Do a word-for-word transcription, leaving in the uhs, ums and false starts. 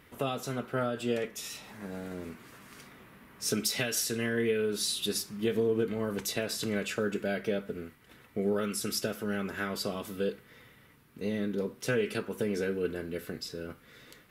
thoughts on the project, um, some test scenarios, just give a little bit more of a test. I'm going to charge it back up and we'll run some stuff around the house off of it. And I'll tell you a couple things I would have done different. So